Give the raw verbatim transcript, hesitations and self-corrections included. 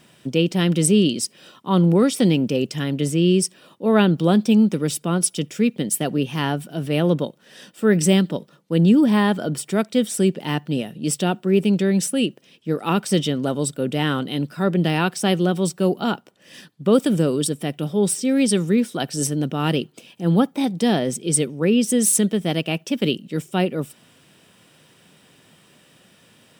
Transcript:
daytime disease, on worsening daytime disease, or on blunting the response to treatments that we have available. For example, when you have obstructive sleep apnea, you stop breathing during sleep, your oxygen levels go down and carbon dioxide levels go up. Both of those affect a whole series of reflexes in the body, and what that does is it raises sympathetic activity, your fight or